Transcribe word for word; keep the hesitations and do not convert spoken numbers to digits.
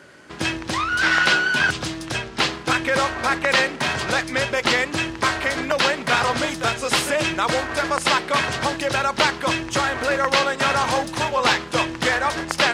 Pack it up, pack it in, let me begin. Packing the wind, battle me, that's a sin. I won't ever slack up, punk, you better back up. Try and play the role and you're the whole crew will act up. Get up, stand